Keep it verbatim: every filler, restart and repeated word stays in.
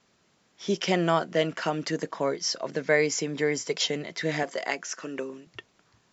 he cannot then come to the courts of the very same jurisdiction to have the acts condoned